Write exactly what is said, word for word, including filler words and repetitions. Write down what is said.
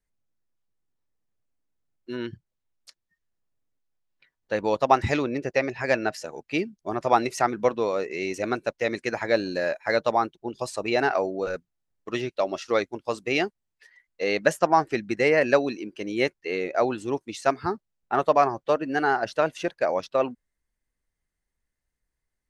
إمم. طيب هو طبعًا حلو إن أنت تعمل حاجة لنفسك، أوكي، وأنا طبعًا نفسي أعمل برضه آآ زي ما أنت بتعمل كده حاجة ل حاجة طبعًا تكون خاصة بيّا أنا أو project أو مشروع يكون خاص بيّا. آآ بس طبعًا في البداية لو الإمكانيات آآ أو الظروف مش سامحة، أنا طبعًا هاضطر إن أنا أشتغل في شركة أو أشتغل